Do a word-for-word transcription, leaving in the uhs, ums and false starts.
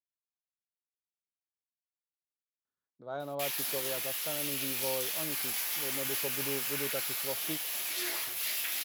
Dvaja nováčikovia, zastavený vývoj, oni si jednoducho budú, budú taký chvostík.